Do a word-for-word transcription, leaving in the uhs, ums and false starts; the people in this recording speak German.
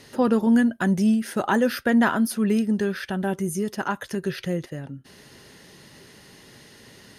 Anforderungen an die für alle Spender anzulegende standardisierte Akte gestellt werden.